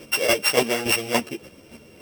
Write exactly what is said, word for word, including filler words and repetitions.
like programs and young people.